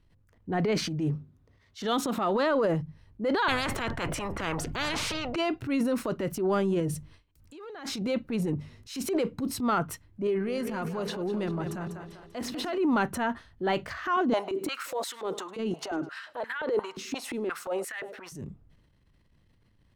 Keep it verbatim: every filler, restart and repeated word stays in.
Na there she dey. She don suffer well well. They don arrest her thirteen times and she dey prison for thirty-one years. Even as she dey prison, she still dey put mouth, dey raise her voice for women matter, especially matter like how dem dey take force women to wear hijab and how dem dey treat women for inside prison.